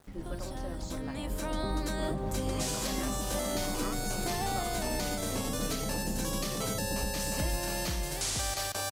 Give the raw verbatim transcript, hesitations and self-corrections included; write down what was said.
คือก็ต้องเจอคนหลาย